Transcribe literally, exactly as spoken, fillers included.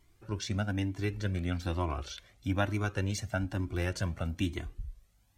aproximadament tretze milions de dòlars i va arribar a tenir setanta empleats en plantilla.